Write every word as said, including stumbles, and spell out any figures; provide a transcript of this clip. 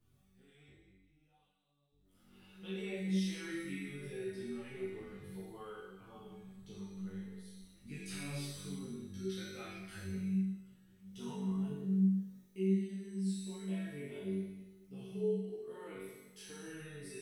But yeah, I can share with you the, the night of word for um, dawn prayers. Gitas kun tutatani. Dawn is for everybody. The whole earth turns